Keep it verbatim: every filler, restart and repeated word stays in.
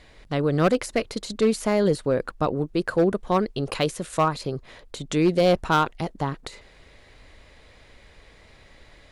They were not expected to do sailors' work, but would be called upon, in case of fighting, to do their part at that.